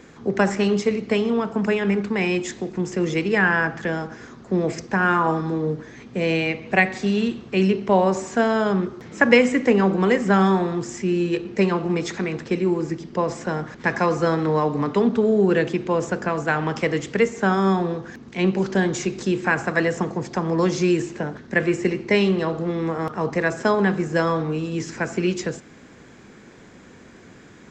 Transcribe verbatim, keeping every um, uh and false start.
O paciente ele tem um acompanhamento médico com seu geriatra, com oftalmo, é, para que ele possa saber se tem alguma lesão, se tem algum medicamento que ele use que possa estar tá causando alguma tontura, que possa causar uma queda de pressão. É importante que faça avaliação com oftalmologista para ver se ele tem alguma alteração na visão e isso facilite a